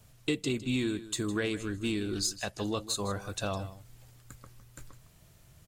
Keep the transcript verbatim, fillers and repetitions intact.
It debuted to rave reviews at the Luxor Hotel.